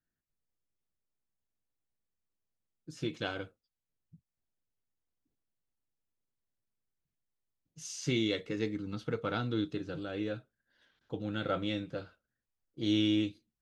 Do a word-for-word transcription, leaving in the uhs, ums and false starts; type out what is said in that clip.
Sí, claro. Sí, hay que seguirnos preparando y utilizar la I A como una herramienta. Y